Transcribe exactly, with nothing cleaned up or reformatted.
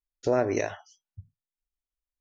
Slavia.